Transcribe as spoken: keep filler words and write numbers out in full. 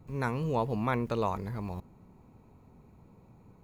หนังหัวผมมันตลอดนะครับหมอ